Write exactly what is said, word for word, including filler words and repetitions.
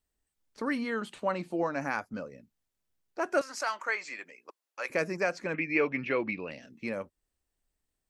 Three years, twenty-four and a half million. That doesn't sound crazy to me. Like, I think that's going to be the Ogunjobi land, you know.